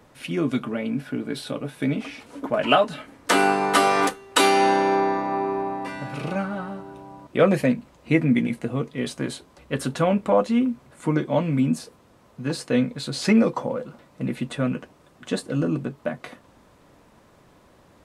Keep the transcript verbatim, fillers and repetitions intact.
feel the grain through this sort of finish. Quite loud. The only thing hidden beneath the hood is this. It's a tone party. Fully on means this thing is a single coil. And if you turn it just a little bit back,